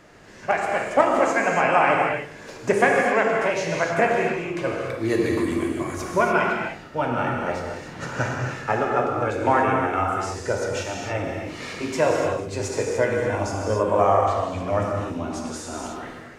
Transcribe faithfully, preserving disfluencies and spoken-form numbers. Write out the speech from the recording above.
I spent twenty percent of my life defending the reputation of a deadly weed killer. We had an agreement, Arthur. One night. One night, right? I look up and there's Marty in my office. He's got some champagne. He tells me he just hit thirty thousand billable hours on North and he wants to celebrate.